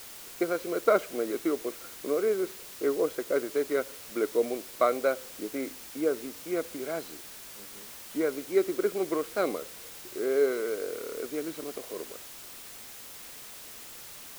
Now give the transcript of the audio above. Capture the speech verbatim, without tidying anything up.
και θα συμμετάσχουμε, γιατί όπως γνωρίζεις, εγώ σε κάτι τέτοια μπλεκόμουν πάντα, γιατί η αδικία πειράζει. Mm-hmm. Η αδικία την βρίσκουμε μπροστά μας. Ε, διαλύσαμε το χώρο μας.